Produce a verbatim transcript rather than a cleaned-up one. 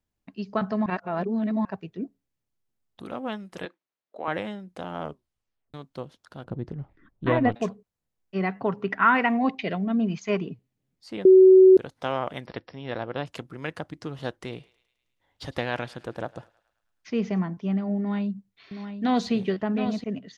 ¿Y cuánto vamos a acabar un capítulo? Duraba entre cuarenta minutos cada capítulo. Y Ah, eran era, ocho. cor- era cortica. Ah, eran ocho, era una miniserie. Sí, pero estaba entretenida. La verdad es que el primer capítulo ya te, ya te agarra, ya te atrapa. Sí, se mantiene uno ahí. No, sí, Sí. yo también he tenido,